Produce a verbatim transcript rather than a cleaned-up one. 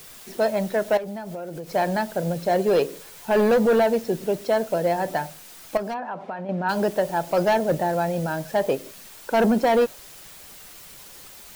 વિશ્વ એન્ટરપ્રાઇઝના વર્ગ ચારના કર્મચારીઓએ હલ્લો બોલાવી સૂત્રોચ્ચાર કર્યા હતા. પગાર આપવાની માંગ તથા પગાર વધારવાની માંગ સાથે કર્મચારી